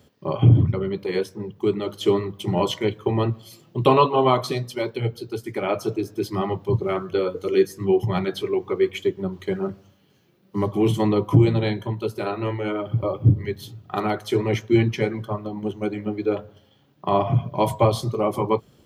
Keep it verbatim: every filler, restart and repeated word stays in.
äh, glaube ich, mit der ersten guten Aktion zum Ausgleich kommen. Und dann hat man aber auch gesehen, zweite Halbzeit, dass die Grazer das, das Mammutprogramm der, der letzten Wochen auch nicht so locker wegstecken haben können. Wenn man gewusst, wenn der Kuhn reinkommt, dass der auch noch mal äh, mit einer Aktion ein Spiel entscheiden kann, dann muss man halt immer wieder äh, aufpassen drauf. Aber